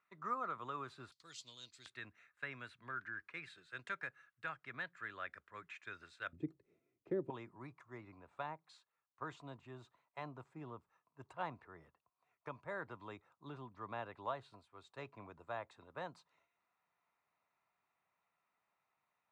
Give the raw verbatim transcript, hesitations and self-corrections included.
It grew out of Lewis's personal interest in famous murder cases and took a documentary-like approach to the subject, carefully recreating the facts, personages, and the feel of the time period. Comparatively little dramatic license was taken with the facts and events,